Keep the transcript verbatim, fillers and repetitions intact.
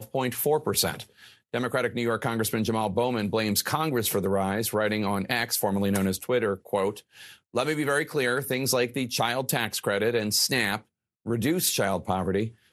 zero point four percent. Democratic New York Congressman Jamal Bowman blames Congress for the rise, writing on X, formerly known as Twitter, quote, "Let me be very clear. Things like the child tax credit and SNAP reduce child poverty.